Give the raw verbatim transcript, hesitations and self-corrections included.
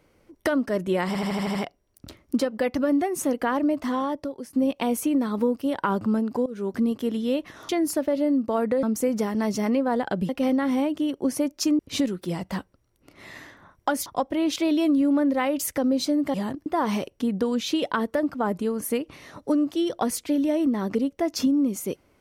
कम कर दिया है। जब गठबंधन सरकार में था तो उसने ऐसी नावों के आगमन को रोकने के लिए सॉवरेन बॉर्डर नाम से जाना जाने वाला अभियान कहना है कि उसे चिंता शुरू किया था। ऑस्ट्रेलियन ह्यूमन राइट्स कमीशन का कहना है कि दोषी आतंकवादियों से उनकी ऑस्ट्रेलियाई नागरिकता छीनने से